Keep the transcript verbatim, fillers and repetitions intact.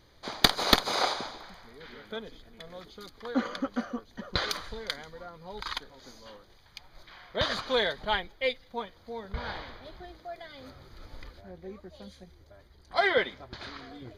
You're finished. Unload truck clear. Clear. Hammer down holster. Red is clear. Time eight point four nine. eight point four nine. Leave or something. Are you ready?